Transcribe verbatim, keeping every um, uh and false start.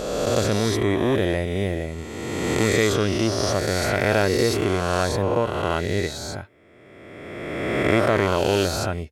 Se muistui uudelleen mieleen, kun seisoin piippusateessa erään esiliinalaisen orhaan edessä. Ritarina ollessani